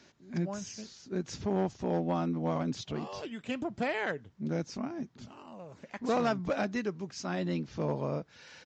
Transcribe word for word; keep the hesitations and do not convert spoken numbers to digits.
It's, Warren Street? It's four forty-one Warren Street. Oh, you came prepared. That's right. Oh, excellent. Well, I, I did a book signing for uh,